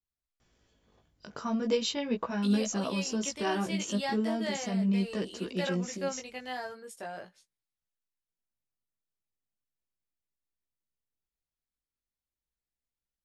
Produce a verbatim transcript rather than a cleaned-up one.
Accommodation requirements are oye, also ¿y qué te iba a spelled out in decir? Y antes circular de, de disseminated to irte a República agencies. Dominicana, ¿dónde estabas?